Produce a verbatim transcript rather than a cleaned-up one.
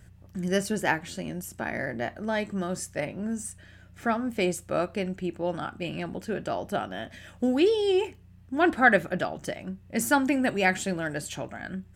This was actually inspired, like most things, from Facebook and people not being able to adult on it. We, one part of adulting is something that we actually learned as children.